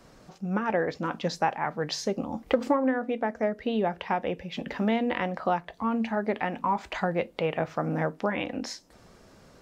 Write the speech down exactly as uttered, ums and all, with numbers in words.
matters, not just that average signal. To perform neurofeedback therapy, you have to have a patient come in and collect on-target and off-target data from their brains.